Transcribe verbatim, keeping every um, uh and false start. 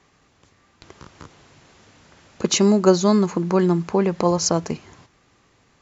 почему газон на футбольном поле полосатый